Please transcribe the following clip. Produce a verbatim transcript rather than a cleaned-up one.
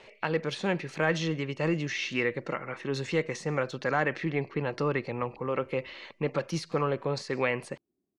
alle persone più fragili di evitare di uscire, che però è una filosofia che sembra tutelare più gli inquinatori che non coloro che ne patiscono le conseguenze.